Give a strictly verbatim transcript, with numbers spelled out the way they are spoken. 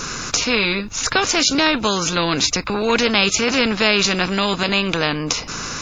two. Scottish nobles launched a coordinated invasion of northern England.